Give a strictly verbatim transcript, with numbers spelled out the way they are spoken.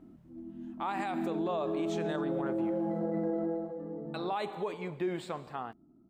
I have to love each and every one of you. I like what you do sometimes.